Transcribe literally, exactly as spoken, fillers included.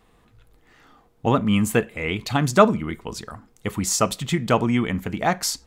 Well, it means that A times W equals zero. If we substitute W in for the x,